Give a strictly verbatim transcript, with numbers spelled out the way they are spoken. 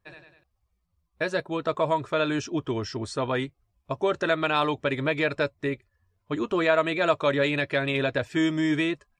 Ezek voltak a hangfelelős utolsó szavai, a korteremben állók pedig megértették, hogy utoljára még el akarja énekelni élete főművét,